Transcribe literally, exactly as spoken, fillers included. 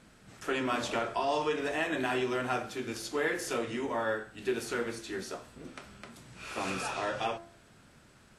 pretty much got all the way to the end, and now you learn how to do this squared, so you are you did a service to yourself. Thumbs are up.